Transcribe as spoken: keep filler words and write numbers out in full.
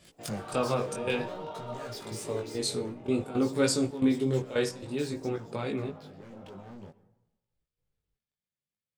Tava até falando isso, brincando, conversando comigo do meu pai esses dias e com meu pai, né?